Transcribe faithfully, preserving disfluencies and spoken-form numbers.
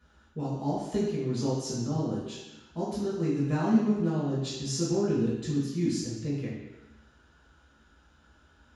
While all thinking results in knowledge, ultimately the value of knowledge is subordinate to its use in thinking.